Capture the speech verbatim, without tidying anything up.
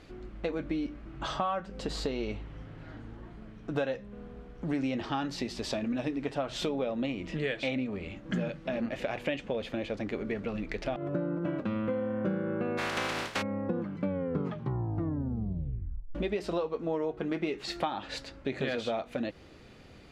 it would be hard to say that it really enhances the sound. I mean, I think the guitar's so well made yes. anyway that um, if it had French polish finish, I think it would be a brilliant guitar. Maybe it's a little bit more open, maybe it's fast because yes. of that finish.